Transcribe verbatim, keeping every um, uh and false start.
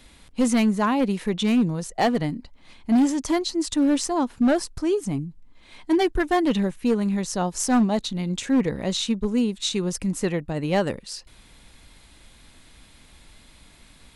His anxiety for Jane was evident, and his attentions to herself most pleasing, and they prevented her feeling herself so much an intruder as she believed she was considered by the others.